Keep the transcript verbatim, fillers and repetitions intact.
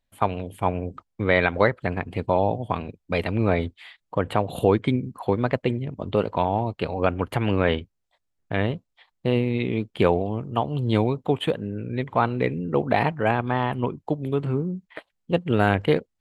phòng phòng về làm web chẳng hạn thì có khoảng bảy tám người, còn trong khối kinh khối marketing ấy, bọn tôi lại có kiểu gần một trăm người đấy. Thế kiểu nó cũng nhiều cái câu chuyện liên quan đến đấu đá drama nội cung các thứ, nhất là cái